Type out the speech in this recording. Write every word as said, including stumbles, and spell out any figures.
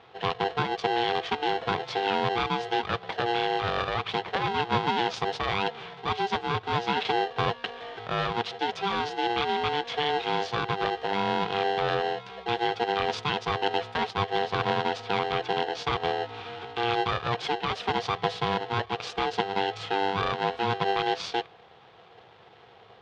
What I'd like to know from you, like to know about is the upcoming, uh, actually currently released, I'm sorry, Legends of Localization book, uh, which details the many, many changes uh, that went wrong in, uh, moving to the United States. I believe the first Legends uh, were released here in nineteen eighty-seven. And uh, our two guests for this episode worked extensively to uh, review the many sequels